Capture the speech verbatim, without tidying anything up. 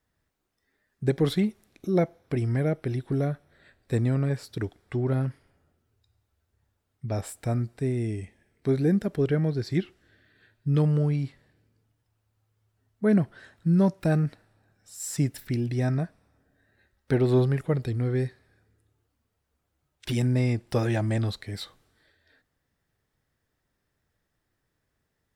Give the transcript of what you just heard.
De por sí, la primera película tenía una estructura bastante, pues lenta podríamos decir, no muy, bueno, no tan Sitfieldiana, pero dos mil cuarenta y nueve tiene todavía menos que eso.